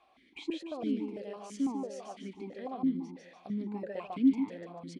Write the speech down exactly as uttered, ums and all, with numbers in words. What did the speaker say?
Just explain that our smalls have lived in Elrond and will go back into Elrond